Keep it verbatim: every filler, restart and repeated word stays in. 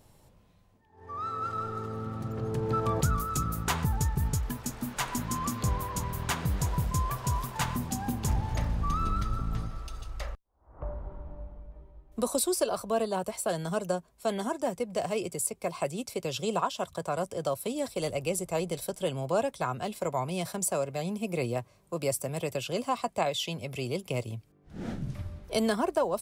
بخصوص الأخبار اللي هتحصل النهاردة، فالنهاردة هتبدأ هيئة السكة الحديد في تشغيل عشر قطارات إضافية خلال أجازة عيد الفطر المبارك لعام ألف وأربعمائة وخمسة وأربعين هجرية، وبيستمر تشغيلها حتى عشرين إبريل الجاري. النهاردة